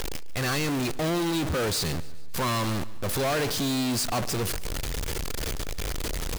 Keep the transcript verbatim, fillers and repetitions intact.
and I am the only person from the Florida Keys up to the